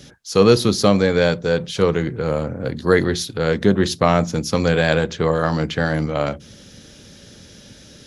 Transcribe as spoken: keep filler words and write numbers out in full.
So this was something that that showed a, a great, res- a good response, and something that added to our armamentarium uh,